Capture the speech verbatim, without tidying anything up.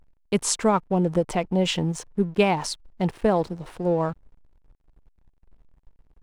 It struck one of the technicians, who gasped and fell to the floor.